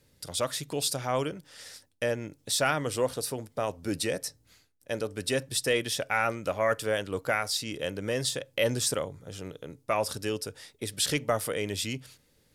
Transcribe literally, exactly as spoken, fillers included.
transactiekosten houden. En samen zorgt dat voor een bepaald budget. En dat budget besteden ze aan de hardware en de locatie en de mensen en de stroom. Dus een, een bepaald gedeelte is beschikbaar voor energie.